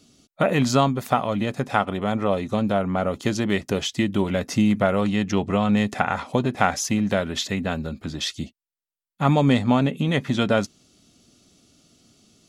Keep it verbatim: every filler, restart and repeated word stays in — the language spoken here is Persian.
و الزام به فعالیت تقریباً رایگان در مراکز بهداشتی دولتی برای جبران تعهد تحصیل در رشته دندانپزشکی. اما مهمان این اپیزود از